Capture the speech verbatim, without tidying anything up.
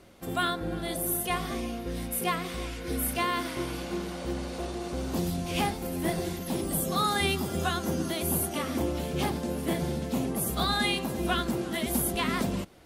From the sky, sky, sky, heaven is falling from the sky. Heaven is falling from the sky.